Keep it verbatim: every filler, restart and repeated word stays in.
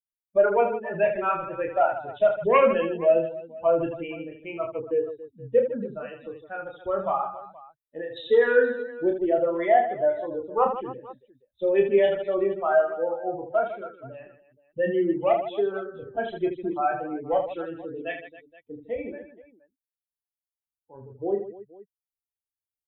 But it wasn't as economic as they thought. So Chuck Borman was part of the team that came up with this different design, so it's kind of a square box, and it shares with the other reactor vessel with the rupture disk. So if you have a sodium fire or overpressure event, then you rupture, the pressure gets too high, then you rupture into the next containment, or the void,